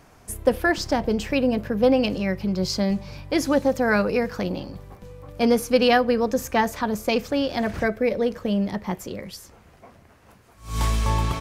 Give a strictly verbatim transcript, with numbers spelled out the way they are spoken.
The first step in treating and preventing an ear condition is with a thorough ear cleaning. In this video, we will discuss how to safely and appropriately clean a pet's ears.